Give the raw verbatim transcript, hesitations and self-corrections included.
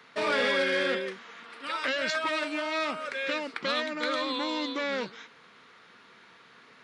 España, campeona del mundo.